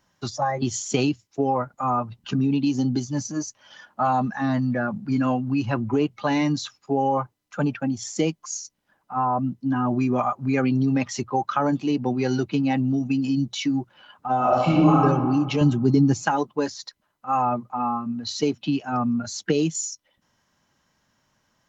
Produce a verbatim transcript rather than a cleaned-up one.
society safe for uh, communities and businesses. Um, and, uh, you know, we have great plans for twenty twenty-six. Um, now we are we are in New Mexico currently, but we are looking at moving into uh, a few other regions within the Southwest uh, um, safety um, space.